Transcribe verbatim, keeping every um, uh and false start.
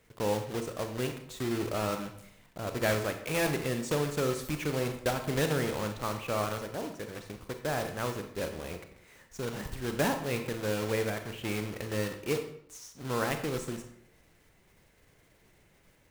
was a link to, um, uh, the guy was like, and in so-and-so's feature-length documentary on Tom Shaw, and I was like, that looks interesting, click that, and that was a dead link. So then I threw that link in the Wayback Machine, and then it miraculously